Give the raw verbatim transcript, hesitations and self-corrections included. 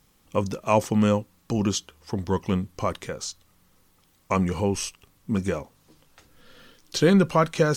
of the Alpha Male Buddhist from Brooklyn podcast. I'm your host, Miguel. Today in the podcast,